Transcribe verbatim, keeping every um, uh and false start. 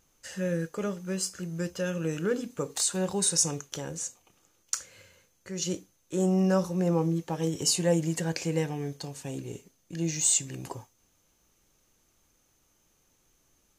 euh, Color Burst Lip Butter, le Lollipop Swero soixante-quinze, que j'ai énormément mis, pareil, et celui-là il hydrate les lèvres en même temps, enfin il est, il est juste sublime quoi.